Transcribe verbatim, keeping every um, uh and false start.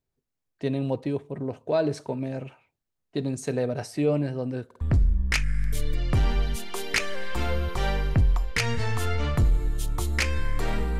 tienen motivos por los cuales comer, tienen celebraciones donde